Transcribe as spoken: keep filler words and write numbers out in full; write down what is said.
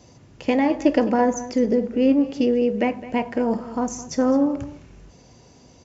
Can I take a bus to the Green Kiwi Backpacker Hostel?